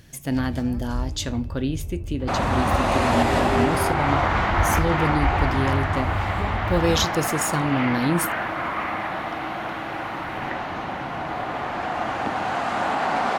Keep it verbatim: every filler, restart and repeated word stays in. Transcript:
Se nadam da će vam koristiti, da će koristiti drugim osobama. Slobodno ih podijelite. Povežite se sa mnom na Instagramu.